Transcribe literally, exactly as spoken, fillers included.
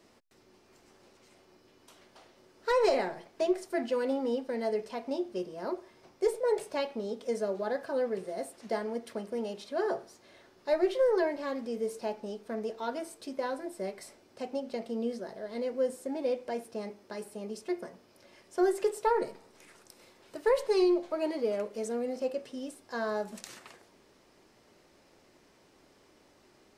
Hi there! Thanks for joining me for another technique video. This month's technique is a watercolor resist done with twinkling H two Os. I originally learned how to do this technique from the August two thousand six Technique Junkie newsletter, and it was submitted by, Stan by Sandy Strickland. So let's get started. The first thing we're going to do is I'm going to take a piece of